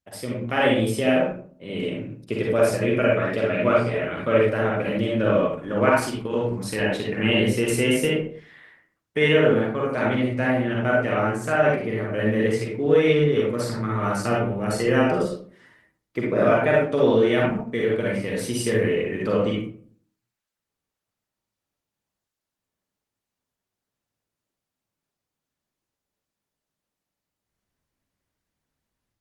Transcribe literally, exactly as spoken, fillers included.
para iniciar eh, que te pueda servir para cualquier lenguaje. A lo mejor estás aprendiendo lo básico, como sea H T M L, C S S, pero a lo mejor también estás en una parte avanzada que quieres aprender S Q L o cosas más avanzadas como base de datos, que puede abarcar todo, digamos, pero con ejercicios de, de todo tipo.